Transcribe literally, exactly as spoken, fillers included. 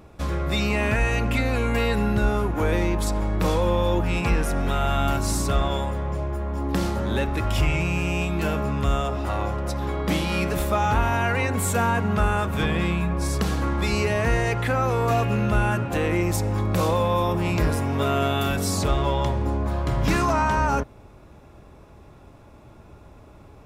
The anchor in the waves, oh, he is my song. Let the king of my heart be the fire inside my veins, the echo of my days, oh, he is my song.